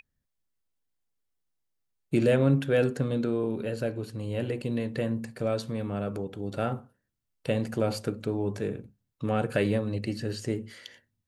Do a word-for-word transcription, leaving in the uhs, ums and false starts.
Eleven twelfth में तो ऐसा कुछ नहीं है, लेकिन टेंथ क्लास में हमारा बहुत वो था। टेंथ क्लास तक तो वो थे, मार खाई है हमने टीचर से।